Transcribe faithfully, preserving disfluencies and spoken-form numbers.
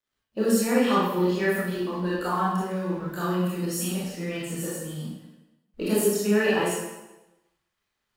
It was very helpful to hear from people who had gone through or were going through the same experiences as me because it's very isolating.